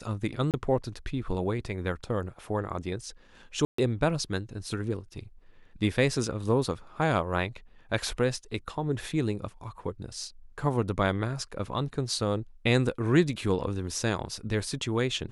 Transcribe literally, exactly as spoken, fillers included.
of the unimportant people awaiting their turn for an audience showed embarrassment and servility. The faces of those of higher rank expressed a common feeling of awkwardness, covered by a mask of unconcern and ridicule of themselves, their situation,